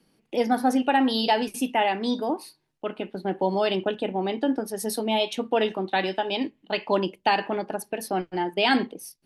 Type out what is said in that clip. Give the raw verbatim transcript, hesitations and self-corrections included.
Es más fácil para mí ir a visitar amigos porque pues me puedo mover en cualquier momento, entonces eso me ha hecho, por el contrario, también reconectar con otras personas de antes.